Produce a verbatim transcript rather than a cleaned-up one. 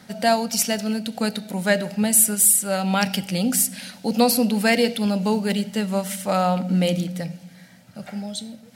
От изследването, което проведохме с MarketLinks относно доверието на българите в медиите. Ако може...